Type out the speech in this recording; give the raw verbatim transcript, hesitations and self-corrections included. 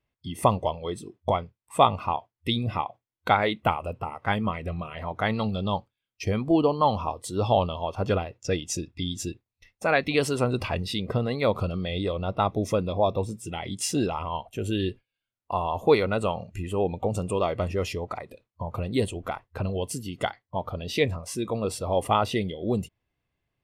以放管为主，管放好盯好，该打的打，该买的买，该弄的弄，全部都弄好之后呢，他就来这一次第一次，再来第二次算是弹性，可能有可能没有，那大部分的话都是只来一次啦，就是呃，会有那种比如说我们工程做到一半需要修改的，可能业主改，可能我自己改，可能现场施工的时候发现有问题，